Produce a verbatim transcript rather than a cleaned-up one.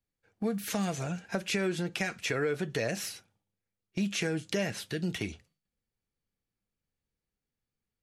Would father have chosen capture over death? He chose death, didn't he?